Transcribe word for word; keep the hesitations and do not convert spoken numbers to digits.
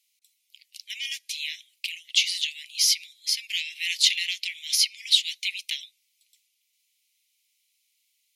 La malattia, che lo uccise giovanissimo, sembrava aver accelerato al massimo la sua attività.